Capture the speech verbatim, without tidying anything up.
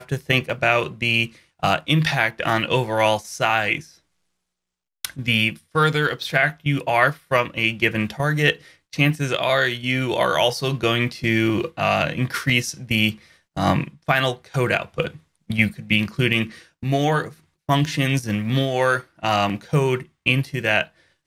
to think about the uh, impact on overall size. The further abstract you are from a given target, chances are you are also going to uh, increase the um, final code output. You could be including more functions and more um, code into that